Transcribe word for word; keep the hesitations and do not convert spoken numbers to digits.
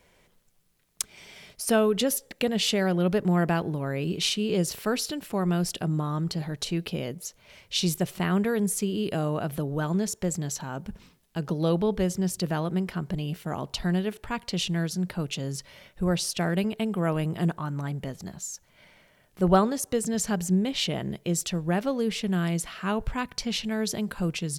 So just going to share a little bit more about Lori. She is first and foremost a mom to her two kids. She's the founder and C E O of the Wellness Business Hub, a global business development company for alternative practitioners and coaches who are starting and growing an online business. The Wellness Business Hub's mission is to revolutionize how practitioners and coaches